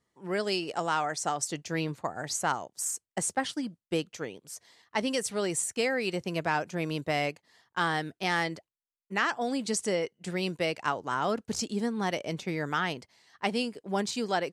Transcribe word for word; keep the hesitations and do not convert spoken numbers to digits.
really allow ourselves to dream for ourselves, especially big dreams. I think it's really scary to think about dreaming big, um, and not only just to dream big out loud, but to even let it enter your mind. I think once you let it